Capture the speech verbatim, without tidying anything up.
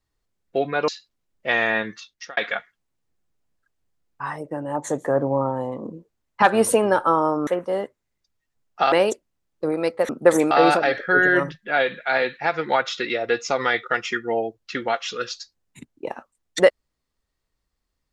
Full Metal and Trigun. Trigun, that's a good one. Have you seen the um they did? Uh, Mate? The remake that the remake. Uh, I heard. I I haven't watched it yet. It's on my Crunchyroll to watch list. Yeah,